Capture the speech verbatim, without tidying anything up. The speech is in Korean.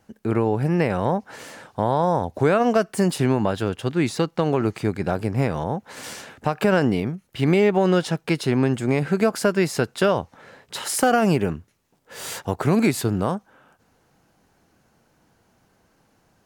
했네요. 어, 고향 같은 질문 맞아요. 저도 있었던 걸로 기억이 나긴 해요. 박현아님, 비밀번호 찾기 질문 중에 흑역사도 있었죠? 첫사랑 이름. 어, 그런 게 있었나?